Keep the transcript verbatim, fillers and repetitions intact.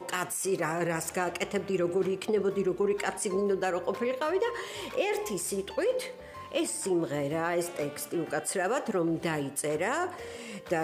კაცი რა რას გააკეთებდი, როგორი იქნებოდი, როგორი კაცი მინდოდა რომ ყოფილიყავი და ერთი სიტყვით ეს სიმღერა, ეს ტექსტი უკაცრავად რომ დაიწერა და